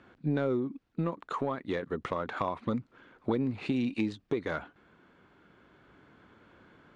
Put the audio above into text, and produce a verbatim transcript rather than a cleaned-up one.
"No, not quite yet," replied Halfman. "When he is bigger."